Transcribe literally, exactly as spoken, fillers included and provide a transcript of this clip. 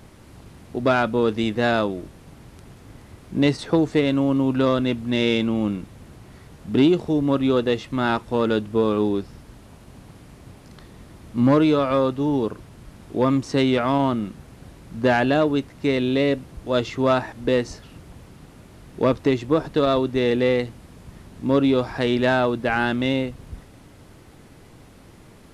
وبابو ذي ذاو نسحو فينون ولون بنينون بريخو مريو دشما قولد بوعوث مريو عودور ومسيعون دعلاوة كلب وشواح بسر وبتشبحتو او ديليه مريو حيلا ودعاميه